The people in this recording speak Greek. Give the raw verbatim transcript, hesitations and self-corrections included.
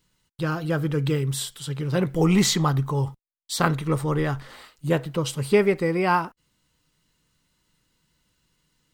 για, για video games το Sekiro. Θα είναι πολύ σημαντικό σαν κυκλοφορία, γιατί το στοχεύει η εταιρεία